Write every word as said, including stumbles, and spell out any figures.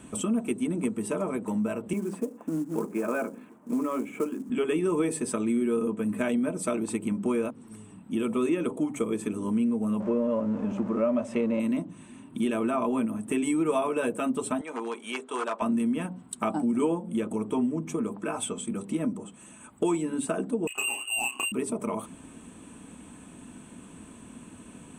Personas que tienen que empezar a reconvertirse, uh-huh. porque, a ver, uno yo lo leí dos veces al libro de Oppenheimer, Sálvese quien pueda, y el otro día lo escucho a veces los domingos cuando puedo en, en su programa C N N, y él hablaba, bueno, este libro habla de tantos años y esto de la pandemia apuró y acortó mucho los plazos y los tiempos. Hoy en Salto, empresas trabajan